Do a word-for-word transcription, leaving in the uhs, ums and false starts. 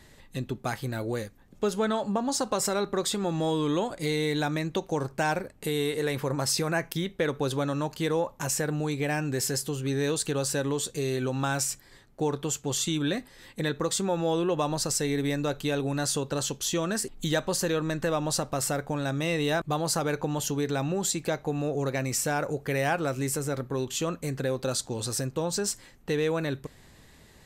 en tu página web. Pues bueno, vamos a pasar al próximo módulo. Eh, lamento cortar eh, la información aquí, pero pues bueno, no quiero hacer muy grandes estos videos, quiero hacerlos eh, lo más cortos posible. En el próximo módulo vamos a seguir viendo aquí algunas otras opciones y ya posteriormente vamos a pasar con la media. Vamos a ver cómo subir la música, cómo organizar o crear las listas de reproducción, entre otras cosas. Entonces te veo en el